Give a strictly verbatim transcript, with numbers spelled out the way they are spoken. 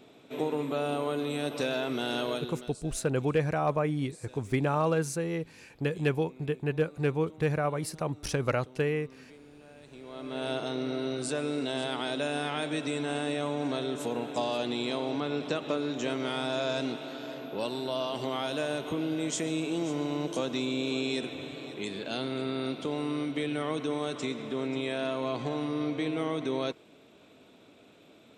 Jako v popu se neodehrávají jako vynálezy, ne, nebo, ne, ne, neodehrávají se tam převraty. إذ أنتم بالعدوة الدنيا وهم بالعدوة